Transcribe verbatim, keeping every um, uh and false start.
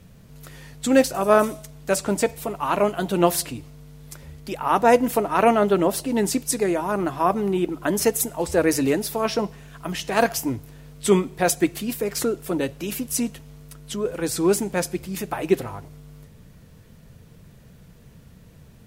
Zunächst aber das Konzept von Aaron Antonowsky. Die Arbeiten von Aaron Antonowsky in den siebziger Jahren haben neben Ansätzen aus der Resilienzforschung am stärksten zum Perspektivwechsel von der Defizit- zur Ressourcenperspektive beigetragen.